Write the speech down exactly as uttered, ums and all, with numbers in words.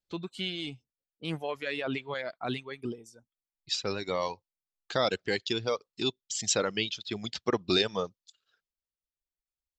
tudo que envolve aí a língua, a língua inglesa. Isso é legal. Cara, pior que eu, real- eu, sinceramente, eu tenho muito problema